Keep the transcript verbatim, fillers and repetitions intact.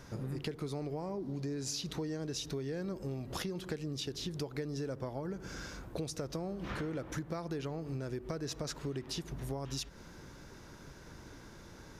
Mmh. Quelques endroits où des citoyens et des citoyennes ont pris en tout cas l'initiative d'organiser la parole, constatant que la plupart des gens n'avaient pas d'espace collectif pour pouvoir discuter.